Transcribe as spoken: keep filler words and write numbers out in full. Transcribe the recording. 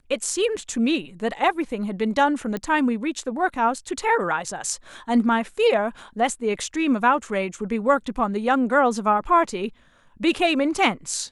It seemed to me that everything had been done from the time we reached the workhouse to terrorize us, and my fear, lest the extreme of outrage would be worked upon the young girls of our party, became intense.